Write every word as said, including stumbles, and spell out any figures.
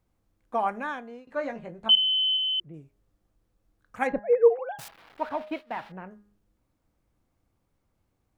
ก่อนหน้านี้ก็ยังเห็นทำดีใครจะไปรู้ว่าเขาคิดแบบนั้น